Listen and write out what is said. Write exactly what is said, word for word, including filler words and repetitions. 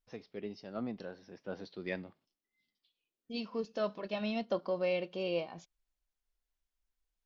esa experiencia, ¿no? Mientras estás estudiando. Sí, justo, porque a mí me tocó ver que